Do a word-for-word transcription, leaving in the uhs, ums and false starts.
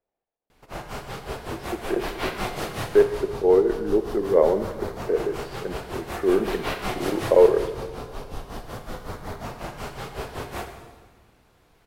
He suggested that the boy look around the palace and return in two hours.